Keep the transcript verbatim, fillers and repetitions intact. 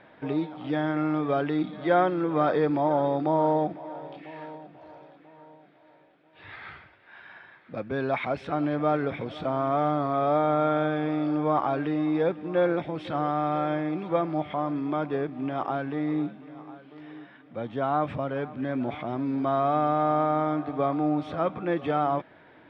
وليا وليا وإماما وبالحسن والحسين وعلي بن الحسين ومحمد بن علي وجعفر بن محمد وموسى بن جعفر